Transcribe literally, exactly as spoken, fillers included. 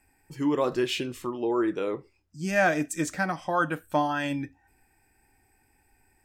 Who would audition for Laurie, though? Yeah, it's it's kind of hard to find